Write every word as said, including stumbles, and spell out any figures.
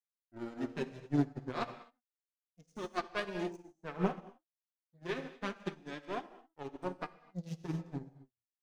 l'état du lieu, et cetera, il ne sera pas nécessairement qu'il est un tribunal en grande partie digitalisé.